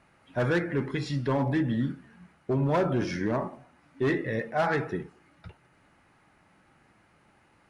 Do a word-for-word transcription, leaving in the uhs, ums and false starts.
avec le président Déby au mois de juin et est arrêté.